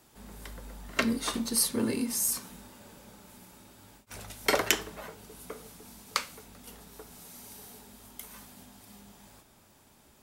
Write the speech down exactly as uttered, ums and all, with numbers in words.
and it should just release.